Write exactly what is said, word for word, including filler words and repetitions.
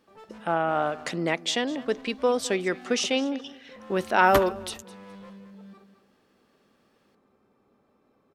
uh, connection with people. So you're pushing without